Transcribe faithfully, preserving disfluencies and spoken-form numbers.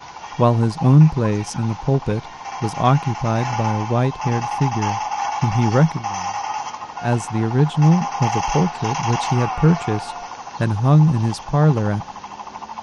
while his own place in the pulpit was occupied by a white-haired figure whom he recognized as the original of a portrait which he had purchased and hung in his parlor at